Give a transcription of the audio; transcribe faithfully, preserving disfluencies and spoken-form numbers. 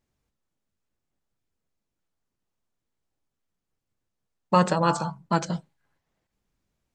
맞아, 맞아, 맞아.